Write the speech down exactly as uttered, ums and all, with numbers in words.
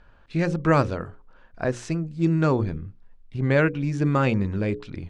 He has a brother. I think you know him. He married Lise Meinen lately.